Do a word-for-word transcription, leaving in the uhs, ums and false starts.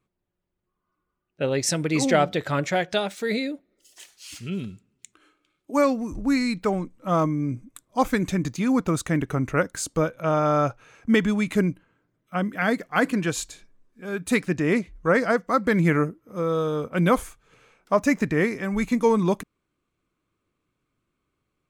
That like somebody's Ooh. dropped a contract off for you? Hmm. Well, we don't um, often tend to deal with those kind of contracts, but uh, maybe we can. I'm, I I can just uh, take the day, right? I've I've been here uh, enough. I'll take the day, and we can go and look.